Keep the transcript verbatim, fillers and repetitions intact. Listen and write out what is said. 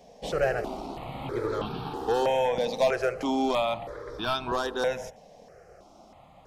Saudara gitu. Oh, there's a collision. Two uh, young riders